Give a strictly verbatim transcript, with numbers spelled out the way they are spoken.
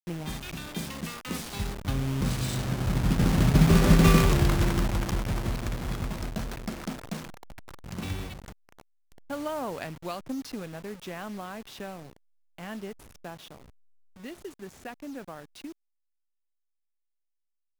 Hello and welcome to another Jam Live show, and it's special. This is the second of our two